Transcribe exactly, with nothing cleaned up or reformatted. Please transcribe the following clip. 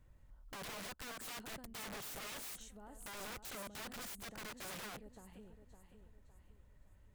विश्वास विश्वास क्षमता ग्रस्त करत आहे।